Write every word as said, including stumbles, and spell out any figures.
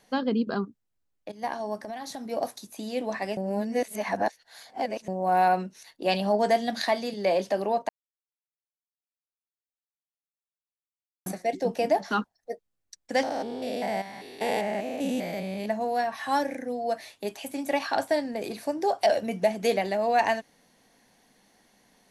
ده غريب قوي. لا هو كمان عشان بيقف كتير وحاجات ونزح بقى. هو يعني هو ده اللي مخلي ال- التجربة بتاعتي. سافرت وكده. صح. فده اللي هو حر و... يعني تحسي ان انت رايحة اصلا الفندق متبهدلة، اللي هو انا